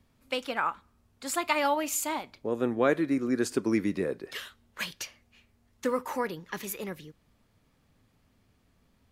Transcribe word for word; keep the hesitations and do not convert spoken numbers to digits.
Fake it all. Just like I always said. Well, then why did he lead us to believe he did? Wait. The recording of his interview.